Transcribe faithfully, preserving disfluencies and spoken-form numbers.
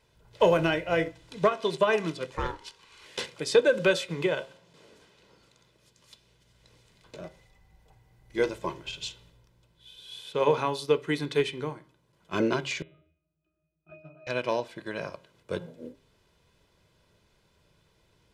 Oh, and I, I brought those vitamins I put. They said they're the best you can get. Uh, you're the pharmacist. So how's the presentation going? I'm not sure. I thought I had it all figured out, but